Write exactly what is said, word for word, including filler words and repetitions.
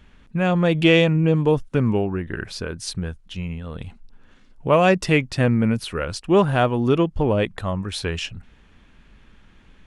"Now, my gay and nimble thimble-rigger," said Smith genially, "while I take ten minutes' rest, we'll have a little polite conversation."